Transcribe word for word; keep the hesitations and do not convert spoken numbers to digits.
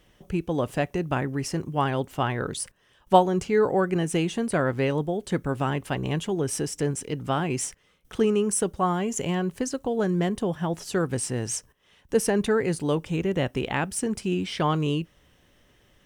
people affected by recent wildfires. Volunteer organizations are available to provide financial assistance, advice, cleaning supplies, and physical and mental health services. The center is located at the Absentee Shawnee